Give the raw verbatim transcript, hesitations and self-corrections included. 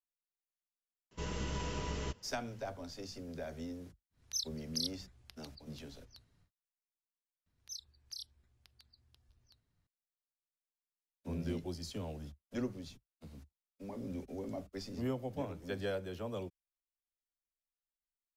Ça m'a pensé si David, Premier ministre, dans condition ça. De l'opposition, on dit. De l'opposition. Mm-hmm. Moi, je vais préciser. Oui, on comprend. C'est-à-dire, il y a des gens dans l'opposition.